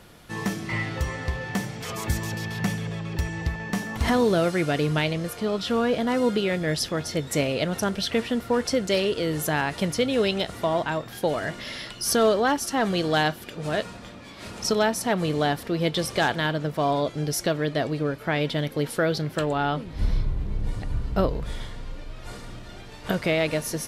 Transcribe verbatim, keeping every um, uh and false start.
Hello everybody, my name is Killjoy and I will be your nurse for today. And what's on prescription for today is uh, continuing Fallout four. So last time we left, what? So last time we left we had just gotten out of the vault and discovered that we were cryogenically frozen for a while. Oh. Okay, I guess this